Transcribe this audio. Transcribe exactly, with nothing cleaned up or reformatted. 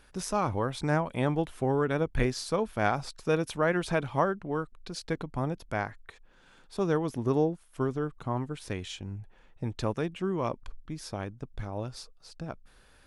The Sawhorse now ambled forward at a pace so fast that its riders had hard work to stick upon its back, so there was little further conversation until they drew up beside the palace step.